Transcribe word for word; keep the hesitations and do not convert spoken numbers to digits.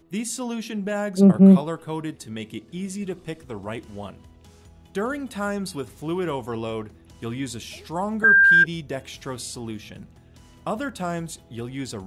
These solution bags mm-hmm. are color-coded to make it easy to pick the right one. During times with fluid overload, you'll use a stronger P D dextrose solution. Other times, you'll use a